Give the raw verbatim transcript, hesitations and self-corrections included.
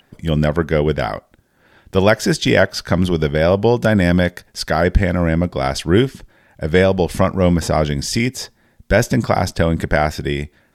you'll never go without. The Lexus G X comes with available dynamic sky panorama glass roof, available front row massaging seats, best-in-class towing capacity,